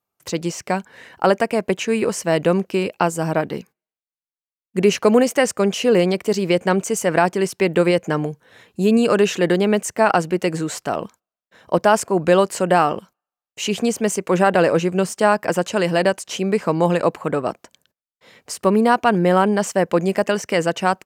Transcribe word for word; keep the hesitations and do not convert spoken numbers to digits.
střediska, ale také pečují o své domky a zahrady. Když komunisté skončili, někteří Vietnamci se vrátili zpět do Vietnamu, jiní odešli do Německa a zbytek zůstal. Otázkou bylo, co dál. Všichni jsme si požádali o živnosťák a začali hledat, s čím bychom mohli obchodovat. Vzpomíná pan Milan na své podnikatelské začátky